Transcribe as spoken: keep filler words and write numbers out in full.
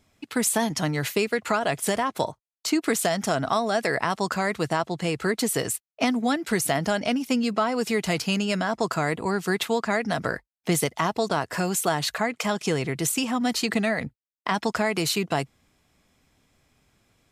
percent on your favorite products at Apple, two percent on all other Apple Card with Apple Pay purchases, and one percent on anything you buy with your titanium Apple Card or virtual card number. Visit apple.co slash card calculator to see how much you can earn. Apple Card issued by